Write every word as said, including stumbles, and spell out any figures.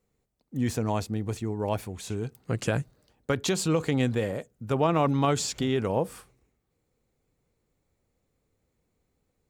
euthanise me with your rifle, sir. Okay. But just looking at that, the one I'm most scared of